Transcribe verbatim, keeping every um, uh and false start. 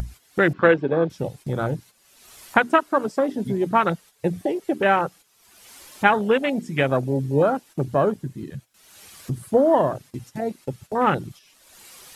very presidential, you know. Have tough conversations with your partner and think about how living together will work for both of you before you take the plunge